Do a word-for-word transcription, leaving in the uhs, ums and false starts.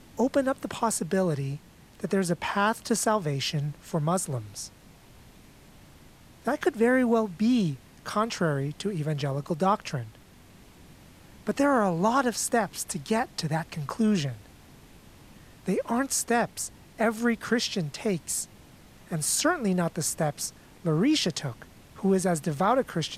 open up the possibility that there's a path to salvation for Muslims. That could very well be contrary to evangelical doctrine. But there are a lot of steps to get to that conclusion. They aren't steps every Christian takes, and certainly not the steps Larisha took, who is as devout a Christian